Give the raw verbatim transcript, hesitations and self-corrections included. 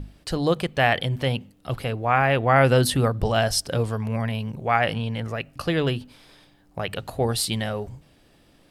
to look at that and think, okay, why why are those who are blessed over mourning? Why, I mean, it's like clearly, like, of course, you know,